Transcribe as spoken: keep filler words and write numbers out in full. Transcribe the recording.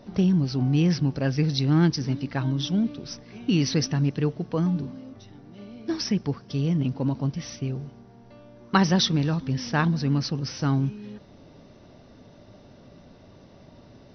Temos o mesmo prazer de antes em ficarmos juntos e isso está me preocupando. Não sei porquê nem como aconteceu, mas acho melhor pensarmos em uma solução